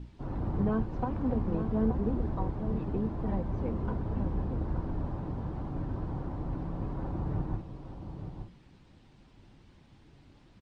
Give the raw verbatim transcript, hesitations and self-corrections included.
Nach zweihundert Metern links auf die B dreizehn abbiegen.